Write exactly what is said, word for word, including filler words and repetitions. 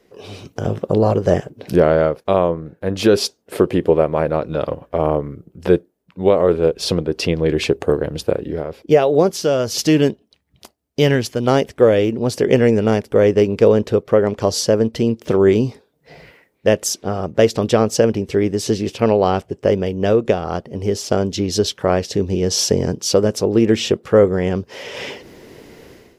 of a lot of that. Yeah, I have. Um, and just for people that might not know, um, the what are the some of the teen leadership programs that you have? Yeah, once a student enters the ninth grade, once they're entering the ninth grade, they can go into a program called seventeen three. That's uh, based on John seventeen three. This is eternal life, that they may know God and his Son, Jesus Christ, whom he has sent. So that's a leadership program.